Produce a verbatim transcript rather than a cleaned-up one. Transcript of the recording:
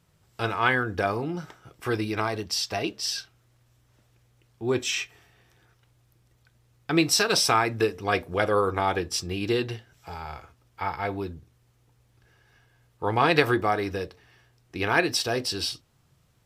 an Iron Dome for the United States, which, I mean, set aside that, like, whether or not it's needed, uh, I, I would remind everybody that the United States is